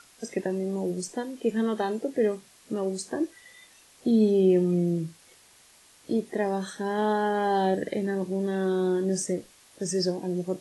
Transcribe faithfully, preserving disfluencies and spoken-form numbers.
pues que también me gustan, quizá no tanto, pero me gustan. Y, y trabajar en alguna, no sé, pues eso, a lo mejor